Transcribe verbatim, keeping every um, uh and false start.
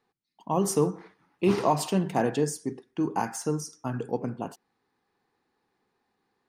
Also, eight Austrian carriages with two axles and open platforms.